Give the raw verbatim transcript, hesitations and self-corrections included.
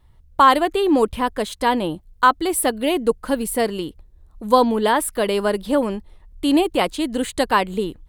पार्वती मोठ्या कष्टाने आपले सगळे दुःख विसरली व मुलास कडेवर घेऊन तिने त्याची दृष्ट काढली.